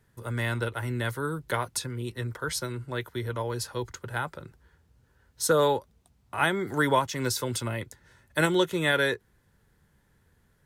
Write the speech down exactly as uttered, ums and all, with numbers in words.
a man that I never got to meet in person like we had always hoped would happen. So I'm rewatching this film tonight, and I'm looking at it,